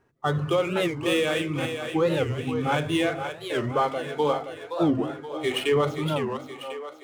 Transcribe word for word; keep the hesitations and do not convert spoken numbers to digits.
Actualmente hay una escuela primaria en Baracoa, Cuba, que lleva su nombre.